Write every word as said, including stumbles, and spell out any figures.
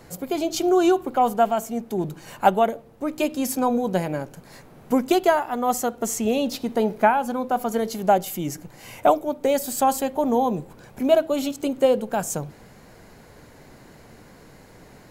Porque a gente diminuiu por causa da vacina e tudo. Agora, por que que isso não muda, Renata? Por que que a, a nossa paciente que está em casa não está fazendo atividade física? É um contexto socioeconômico. Primeira coisa, a gente tem que ter educação.